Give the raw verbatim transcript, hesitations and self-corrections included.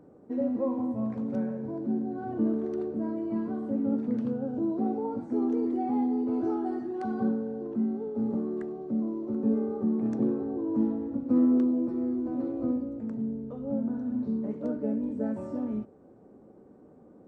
Organisation